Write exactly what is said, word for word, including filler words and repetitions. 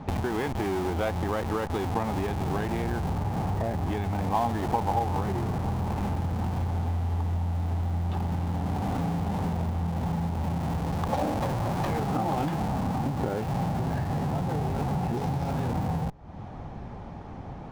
screw into is actually right directly in front of the edge of the radiator. Right. Get him any longer, you poke a hole in the radiator. There's one. Okay.